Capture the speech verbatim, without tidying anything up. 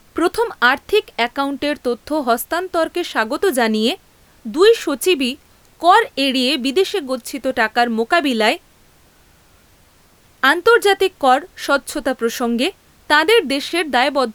প্রথম আর্থিক অ্যাকাউন্টের তথ্য হস্তান্তরকে স্বাগত জানিয়ে দুই সচিবই কর এড়িয়ে বিদেশে গচ্ছিত টাকার মোকাবিলায় আন্তর্জাতিক কর স্বচ্ছতা প্রসঙ্গে তাঁদের দেশের দায়বদ্ধ